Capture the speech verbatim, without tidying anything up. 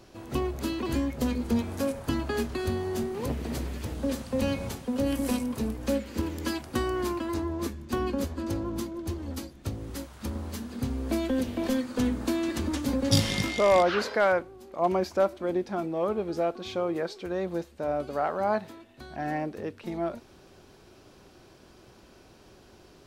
So I just got all my stuff ready to unload. It was at the show yesterday with uh, the Rat Rod, and it came out